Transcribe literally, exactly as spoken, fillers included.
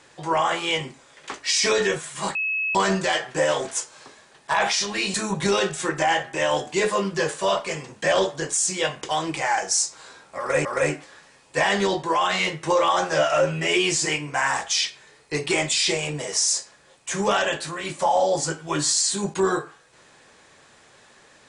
Bryan should have fucking won that belt. Actually too good for that belt. Give him the fucking belt that C M Punk has. Alright, alright. Daniel Bryan put on the amazing match against Sheamus. Two out of three falls. It was super